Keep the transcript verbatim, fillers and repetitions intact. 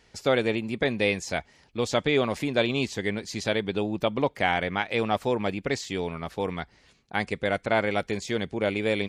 storia dell'indipendenza lo sapevano fin dall'inizio che si sarebbe dovuta bloccare, ma è una forma di pressione, una forma anche per attrarre l'attenzione pure a livello